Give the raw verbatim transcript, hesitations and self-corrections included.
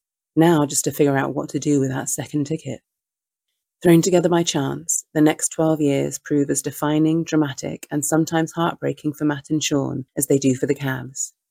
now just to figure out what to do with that second ticket. Thrown together by chance, the next twelve years prove as defining, dramatic, and sometimes heartbreaking for Matt and Sean as they do for the Cavs.